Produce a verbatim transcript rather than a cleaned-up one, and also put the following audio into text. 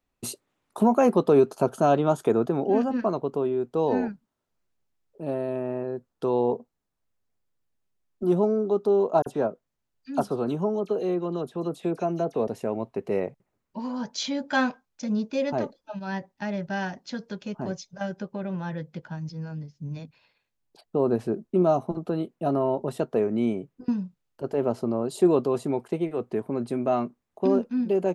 し細かいことを言うとたくさんありますけど、でも大雑うんうん。把なことを言うと、うん。えっと日本語とあ、違う。あ、うん。そうそう、日本語と英語のちょうど中間だと私は思ってて。おお、中間。じゃ、似てるはい。ところもああれば、ちょっと結構違はい。うところもあるって感じなんですね。そうです。今ほんとにあの、おっしゃったように、うん。例えばその主語、動詞、目的語っていうこの順番、こうんうん。れだ